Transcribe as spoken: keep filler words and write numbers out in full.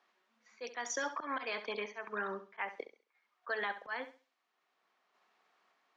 Se casó con María Teresa Brown Cassett, con la cual